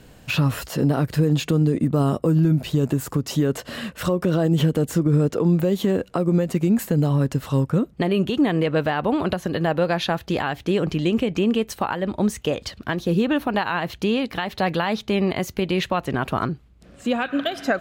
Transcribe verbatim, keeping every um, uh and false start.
Schafft in der Aktuellen Stunde über Olympia diskutiert. Frauke Reinig hat dazu gehört. Um welche Argumente ging es denn da heute, Frauke? Na, den Gegnern der Bewerbung, und das sind in der Bürgerschaft die AfD und die Linke, denen geht es vor allem ums Geld. Antje Hebel von der AfD greift da gleich den S P D-Sportsenator an. Sie hatten recht, Herr